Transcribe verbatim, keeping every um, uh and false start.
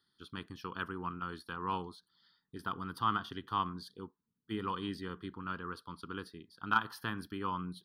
just making sure everyone knows their roles, is that when the time actually comes, it'll be a lot easier. People know their responsibilities. And that extends beyond